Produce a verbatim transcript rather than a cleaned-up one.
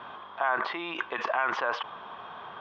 and T its ancestor.